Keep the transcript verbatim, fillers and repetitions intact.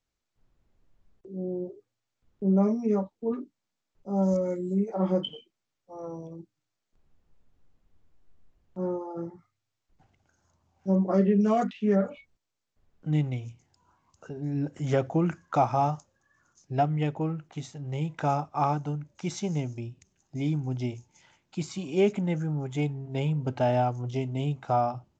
ولم يقل آه لي أحد uh, uh, um, I did not hear. नहीं नहीं यकुल कहा, लम यकुल किस नहीं कहा, आहदुन किसी ने भी, ली मुझे किसी एक ने भी मुझे नहीं बताया, मुझे नहीं कहा,